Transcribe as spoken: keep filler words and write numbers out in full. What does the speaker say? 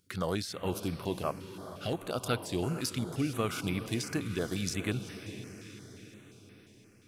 Gneuss auf dem Programm. Hauptattraktion ist die Pulverschneepiste in der riesigen